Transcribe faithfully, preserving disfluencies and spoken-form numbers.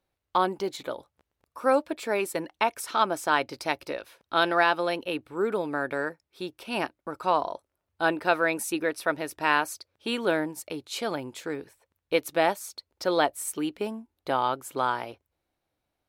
On digital, Crow portrays an ex-homicide detective, unraveling a brutal murder he can't recall. Uncovering secrets from his past, he learns a chilling truth. It's best to let sleeping dogs lie.